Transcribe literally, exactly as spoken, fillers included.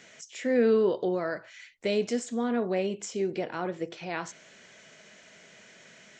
it's true, or they just want a way to get out of the chaos